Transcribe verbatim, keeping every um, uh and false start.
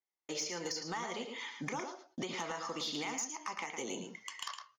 traición de su madre, Rod deja bajo vigilancia a Catelyn.